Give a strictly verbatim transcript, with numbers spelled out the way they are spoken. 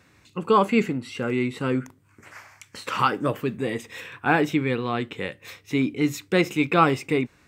I've got a few things to show you, so starting off with this, I actually really like it. See, it's basically a guy escaped